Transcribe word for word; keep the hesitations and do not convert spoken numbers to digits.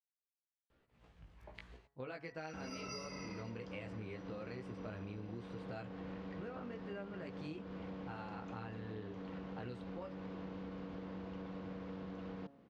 Hola, ¿qué tal, amigos? Mi nombre es Miguel Torres. Es para mí un gusto estar nuevamente dándole aquí a, al, a los pod